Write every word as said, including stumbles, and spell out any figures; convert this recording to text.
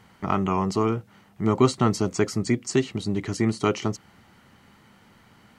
andauern soll. Im August neunzehnhundertsechsundsiebzig müssen die Qasims Deutschlands